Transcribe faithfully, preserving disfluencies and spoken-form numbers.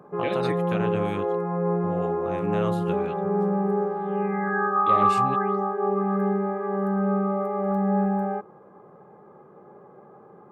Gerçekten. Traktöre dövüyordu. Oo, hem de nasıl dövüyordu? Yani şimdi